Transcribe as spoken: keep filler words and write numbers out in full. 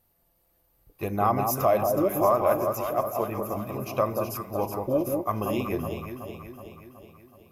Der Namensteil Hofer leitet sich ab von dem Familienstammsitz Burghof am Regen.